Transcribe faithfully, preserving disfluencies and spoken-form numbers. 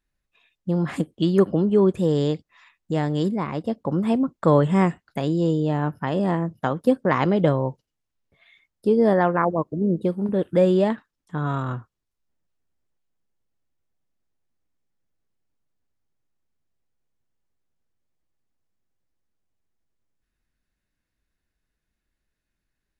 Nhưng mà chị vui cũng vui thiệt, giờ nghĩ lại chắc cũng thấy mắc cười ha, tại vì à, phải à, tổ chức lại mới được, chứ à, lâu lâu mà cũng chưa cũng được đi á. Ờ.